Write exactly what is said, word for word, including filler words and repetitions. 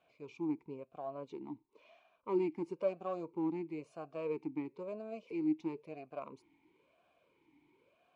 još uvijek nije pronađeno. Ali kad se taj broj uporedi sa devet Beethovenovih ili četiri Brahms,